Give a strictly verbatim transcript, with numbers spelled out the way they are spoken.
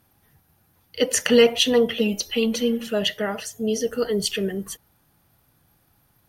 Its collection includes painting, photographs, musical instruments,